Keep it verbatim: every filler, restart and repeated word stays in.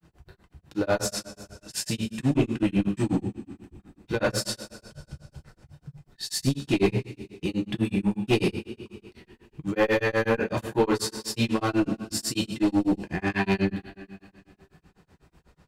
plus C two into U two plus C K into U K, where of course C one, C two and